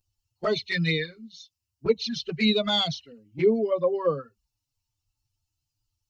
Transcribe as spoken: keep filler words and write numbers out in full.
Question is, which is to be the master, you or the Word?